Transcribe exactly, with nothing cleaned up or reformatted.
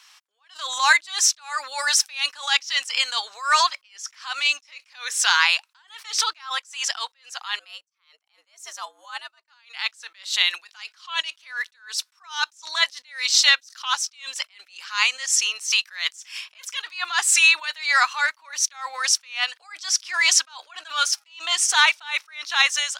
One of the largest Star Wars fan collections in the world is coming to Kosai. Unofficial Galaxies opens on May tenth, and this is a one-of-a-kind exhibition with iconic characters, props, legendary ships, costumes, and behind-the-scenes secrets. It's going to be a must-see whether you're a hardcore Star Wars fan or just curious about one of the most famous sci-fi franchises